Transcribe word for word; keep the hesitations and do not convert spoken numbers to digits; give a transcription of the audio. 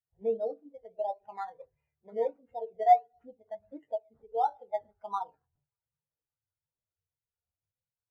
Мы не учимся подбирать команды, но мы учимся разбирать типы конфликтов и ситуаций в этих командах.